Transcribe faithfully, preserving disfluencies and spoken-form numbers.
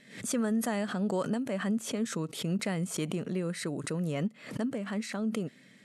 新闻在韩国，南北韩签署停战协定六十五周年，南北韩商定